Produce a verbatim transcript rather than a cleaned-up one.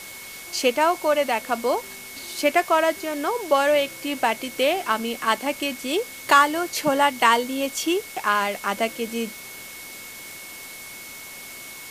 সেটাও করে দেখাবো। সেটা করার জন্য বড় একটি বাটিতে আমি আধা কেজি কালো ছোলার ডাল নিয়েছি আর আধা কেজি